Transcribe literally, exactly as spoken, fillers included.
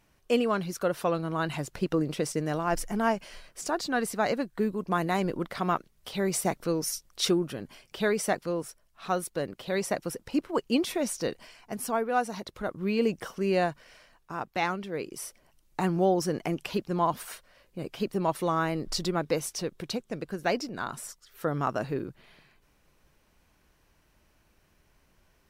anyone who's got a following online has people interested in their lives. And I started to notice if I ever Googled my name, it would come up Kerry Sackville's children, Kerry Sackville's husband, Kerry Sackville's... People were interested. And so I realised I had to put up really clear uh, boundaries and walls and, and keep them off, you know, keep them offline to do my best to protect them, because they didn't ask for a mother who...